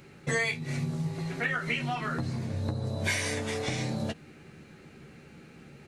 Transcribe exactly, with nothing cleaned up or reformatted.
Great. Your favorite meat lovers.